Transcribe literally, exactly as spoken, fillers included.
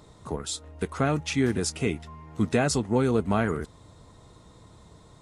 Of course, the crowd cheered as Kate, who dazzled royal admirers,